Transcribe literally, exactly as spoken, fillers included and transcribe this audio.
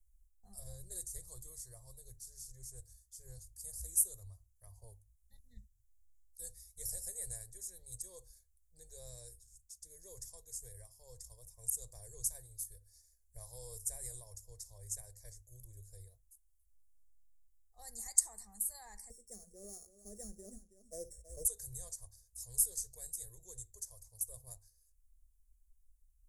呃，那个甜口就是，然后那个芝士就是是偏黑色的嘛，然后对，也很很简单，就是你就那个这个肉焯个水，然后炒个糖色，把肉下进去，然后加点老抽炒一下，开始咕嘟就可以了。哦，你还炒糖色啊？开始讲究了，好讲究。呃，糖色肯定要炒，糖色是关键，如果你不炒糖色的话，